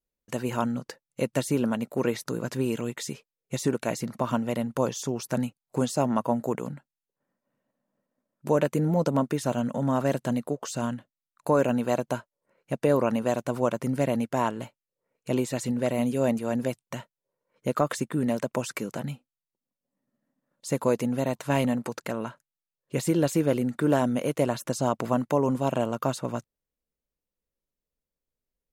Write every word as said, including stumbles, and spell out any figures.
vihannut, että silmäni kuristuivat viiruiksi ja sylkäisin pahan veden pois suustani kuin sammakon kudun. Vuodatin muutaman pisaran omaa vertani kuksaan, koirani verta ja peurani verta vuodatin vereni päälle ja lisäsin vereen joenjoen vettä ja kaksi kyyneltä poskiltani. Sekoitin veret Väinön putkella ja sillä sivelin kyläämme etelästä saapuvan polun varrella kasvavat